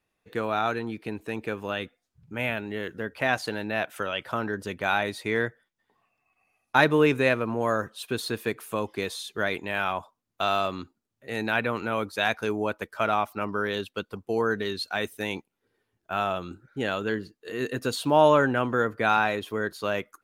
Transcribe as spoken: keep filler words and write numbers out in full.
go out and you can think of like, man, they're, they're casting a net for like hundreds of guys here. I believe they have a more specific focus right now. Um, and I don't know exactly what the cutoff number is, but the board is, I think, um, you know, there's, it's a smaller number of guys where it's like,